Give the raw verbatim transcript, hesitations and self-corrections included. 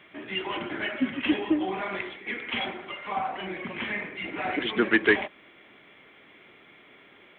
Jsi dobytek.